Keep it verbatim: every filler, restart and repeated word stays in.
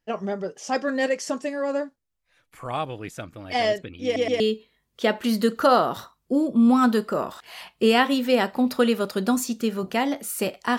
I don't remember, cybernetic something or other? Probably something like that. It's been yeah, yeah. Qui a plus de corps ou moins de corps. Et arriver à contrôler votre densité vocale, c'est